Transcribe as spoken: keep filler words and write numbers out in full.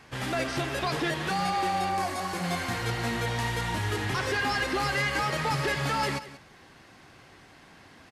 Make some fucking noise! I said I declare it, no fucking noise!